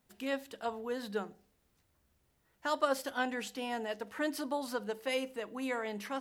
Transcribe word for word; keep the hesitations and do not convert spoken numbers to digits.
gift of wisdom. Help us to understand that the principles of the faith that we are entrusted